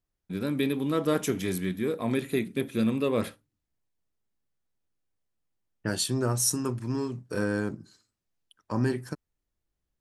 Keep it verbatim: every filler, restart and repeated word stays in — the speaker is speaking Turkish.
Neden? Beni bunlar daha çok cezbediyor. Amerika'ya gitme planım da var. Ya şimdi aslında bunu e, Amerika